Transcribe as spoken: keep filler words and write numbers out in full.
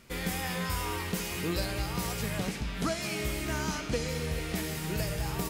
Let it all just rain on me. Let it all